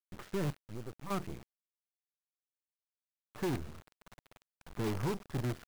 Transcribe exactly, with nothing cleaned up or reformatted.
success with the party. Two, they hope to discuss